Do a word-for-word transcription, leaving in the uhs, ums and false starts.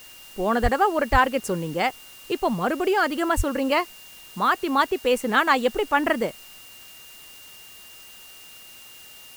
போன தடவை ஒரு டார்கெட் சொன்னீங்க, இப்போ மறுபடியும் அதிகமா சொல்றீங்க. மாத்தி மாத்தி பேசுனா நான் எப்படி பண்றது?